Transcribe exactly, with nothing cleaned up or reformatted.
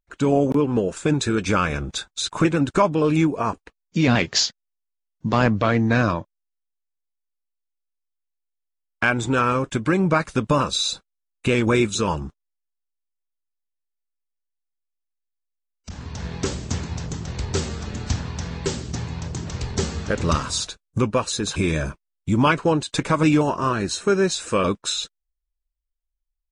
Ghidorah will morph into a giant squid and gobble you up. Yikes. Bye-bye now. And now to bring back the buzz. Gay waves on. At last, the bus is here. You might want to cover your eyes for this, folks.